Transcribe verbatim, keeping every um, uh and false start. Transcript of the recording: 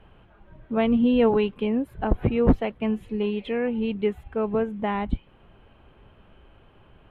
When he awakens, a few seconds later he discovers that